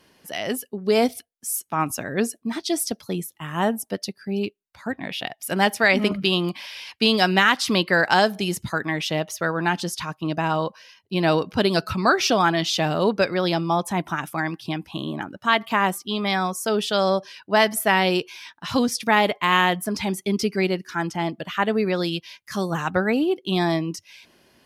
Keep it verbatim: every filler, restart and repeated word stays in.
with sponsors, not just to place ads, but to create partnerships. And that's where I think mm. being being a matchmaker of these partnerships, where we're not just talking about, you know, putting a commercial on a show, but really a multi-platform campaign on the podcast, email, social, website, host-read ads, sometimes integrated content. But how do we really collaborate and